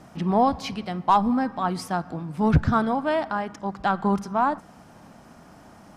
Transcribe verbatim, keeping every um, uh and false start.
Մոտ, չգիտեմ, պահում է պայուսակում, որքանով է այդ օգտագործված